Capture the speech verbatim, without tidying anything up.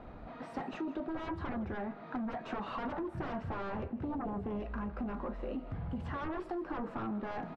sexual double entendre, and retro horror and sci-fi, B-movie iconography. Guitarist and co-founder